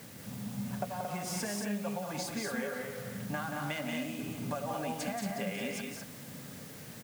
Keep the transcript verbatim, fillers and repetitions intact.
about his sending the Holy Spirit, not many, but only ten days